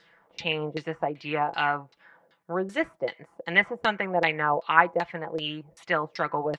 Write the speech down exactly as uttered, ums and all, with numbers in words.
change is this idea of resistance. And this is something that I know I definitely still struggle with